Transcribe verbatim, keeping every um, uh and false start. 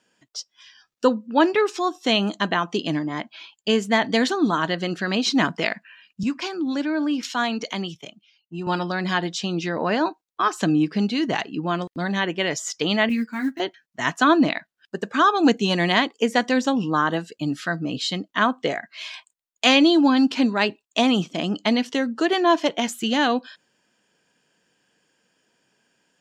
The wonderful thing about the internet is that there's a lot of information out there. You can literally find anything. You want to learn how to change your oil? Awesome, you can do that. You want to learn how to get a stain out of your carpet? That's on there. But the problem with the internet is that there's a lot of information out there. Anyone can write anything, and if they're good enough at S E O,